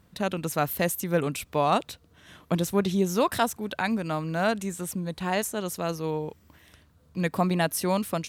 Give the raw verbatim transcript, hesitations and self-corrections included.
hat und das war Festival und Sport. Und das wurde hier so krass gut angenommen, ne? Dieses Metallster, das war so eine Kombination von